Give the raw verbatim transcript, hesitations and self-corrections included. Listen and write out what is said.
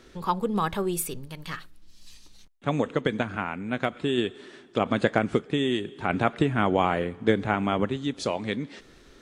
ของคุณหมอทวีสินกันค่ะทั้งหมดก็เป็นทหารนะครับที่กลับมาจากการฝึกที่ฐานทัพที่ฮาวายเดินทางมาวันที่ยี่สิบสองเห็น